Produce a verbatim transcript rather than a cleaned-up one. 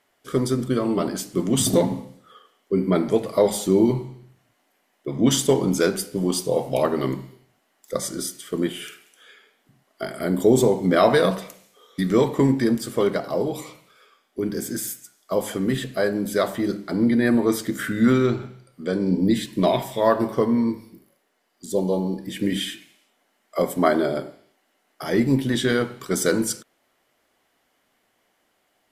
konzentrieren, man ist bewusster und man wird auch so bewusster und selbstbewusster auch wahrgenommen. Das ist für mich ein großer Mehrwert. Die Wirkung demzufolge auch. Und es ist auch für mich ein sehr viel angenehmeres Gefühl, wenn nicht Nachfragen kommen, sondern ich mich auf meine eigentliche Präsenz